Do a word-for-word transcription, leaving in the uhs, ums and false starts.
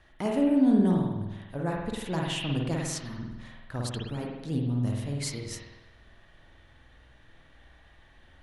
Ever and anon, a rapid flash from a gas lamp cast a bright gleam on their faces.